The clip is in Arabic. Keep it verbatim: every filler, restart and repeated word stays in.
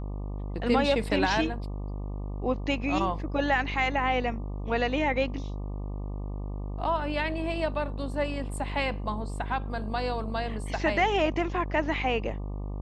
المية بتمشي في بتمشي العالم. وبتجري في اه كل أنحاء العالم، ولا ليها رجل؟ اه يعني هي برضو زي السحاب، ما هو السحاب من المية والمية من السحاب. صدقني هي تنفع كذا حاجة.